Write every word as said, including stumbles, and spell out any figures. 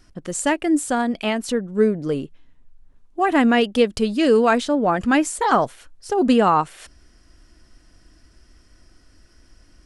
But the second son answered rudely, "What I might give to you I shall want myself, so be off."